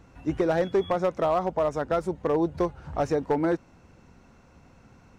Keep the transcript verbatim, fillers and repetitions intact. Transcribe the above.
y que la gente hoy pasa trabajo para sacar sus productos hacia el comercio.